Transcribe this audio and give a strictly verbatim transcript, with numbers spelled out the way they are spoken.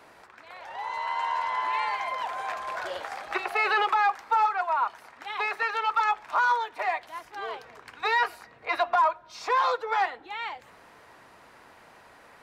This isn't about photo ops. Yes. This isn't about politics. That's right. This is about children. Yes.